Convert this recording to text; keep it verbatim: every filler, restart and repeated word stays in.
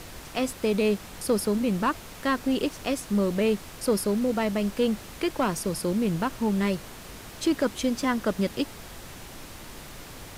ét tê đê, xổ số miền Bắc, ca quy ích ét em bê, xổ số Mobile Banking, kết quả xổ số miền Bắc hôm nay. Truy cập chuyên trang cập nhật X